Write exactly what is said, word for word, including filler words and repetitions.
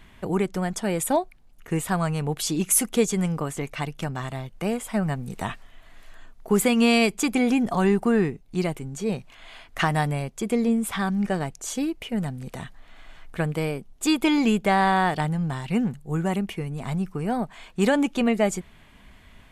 오랫동안 처해서 그 상황에 몹시 익숙해지는 것을 가리켜 말할 때 사용합니다. 고생에 찌들린 얼굴이라든지 가난에 찌들린 삶과 같이 표현합니다. 그런데 찌들리다라는 말은 올바른 표현이 아니고요. 이런 느낌을 가진